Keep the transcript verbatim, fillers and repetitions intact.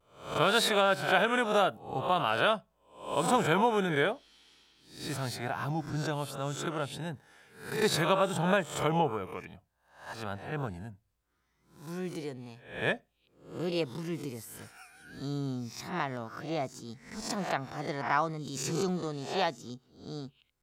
저 아저씨가 진짜 할머니보다 오빠 맞아? 엄청 젊어 보이는데요? 시상식에 아무 분장 없이 나온 최불암 씨는 그때 제가 봐도 정말 젊어 보였거든요. 하지만 할머니는 물들였네. 예? 의리에 물을 들였어. 음, 참말로 그래야지. 표창장 받으러 나오는데 그 정도는 해야지. 이.